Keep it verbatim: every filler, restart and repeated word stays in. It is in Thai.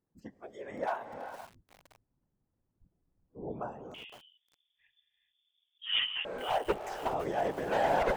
สิบวิริยะรู้ไหมกลายเป็นข่าวใหญ่ไปแล้ว